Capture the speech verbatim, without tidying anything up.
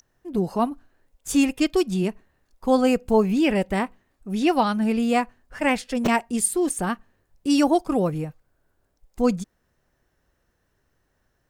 Духом тільки тоді, коли повірите в Євангеліє хрещення Ісуса і Його крові. Подія